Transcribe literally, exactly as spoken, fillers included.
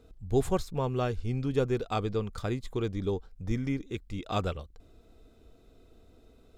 Bofors মামলায় হিন্দুজাদের আবেদন খারিজ করে দিল দিল্লির একটি আদালত